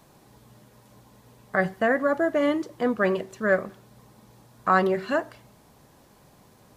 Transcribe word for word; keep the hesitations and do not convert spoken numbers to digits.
our third rubber band and bring it through. On your hook,